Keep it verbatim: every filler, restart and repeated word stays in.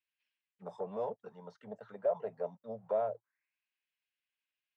נכון מאוד, אני מסכים איתך לגמרי, גם הוא בא